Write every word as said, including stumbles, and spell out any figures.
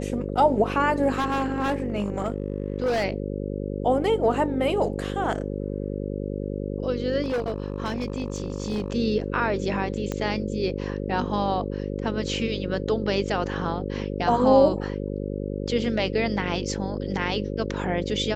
什么啊？五哈就是哈哈哈哈是那个吗？对。哦，那个我还没有看。我觉得有好像是第几季，第二季还是第三季，然后他们去你们东北澡堂，然后就是每个人拿一从拿一个盆儿，就是要